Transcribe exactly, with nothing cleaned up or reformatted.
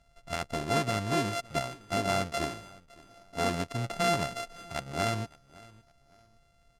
At the word on move, dot O R G. Or you can call them at one